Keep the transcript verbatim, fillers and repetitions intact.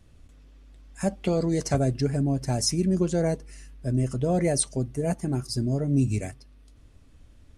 حتی روی توجه ما تأثیر میگذارد و مقداری از قدرت مغز ما را میگیرد.